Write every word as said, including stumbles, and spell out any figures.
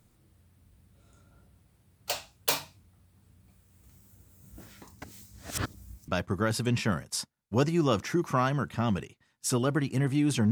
By Progressive Insurance. Whether you love true crime or comedy, celebrity interviews or